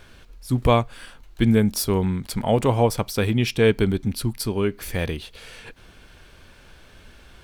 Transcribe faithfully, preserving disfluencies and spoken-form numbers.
Super, bin dann zum, zum Autohaus, hab's da hingestellt, bin mit dem Zug zurück, fertig.